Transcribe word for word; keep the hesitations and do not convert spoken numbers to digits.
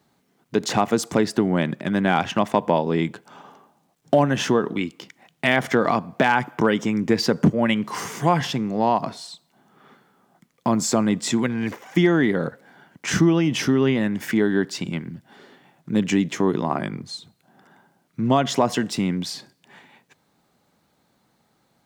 the toughest place to win in the National Football League on a short week after a back-breaking, disappointing, crushing loss on Sunday to an inferior, truly, truly an inferior team in the Detroit Lions. Much lesser teams